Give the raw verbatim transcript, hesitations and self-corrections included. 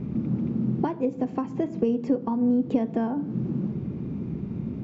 What is the fastest way to Omni Theatre?